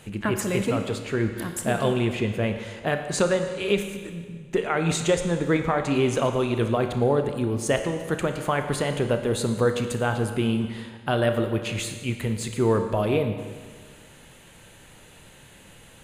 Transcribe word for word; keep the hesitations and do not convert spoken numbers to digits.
I think it, it's, it's not just true uh, only of Sinn Féin. Uh, so then, if the, are you suggesting that the Green Party is, although you'd have liked more, that you will settle for twenty-five percent, or that there's some virtue to that as being a level at which you you can secure buy-in?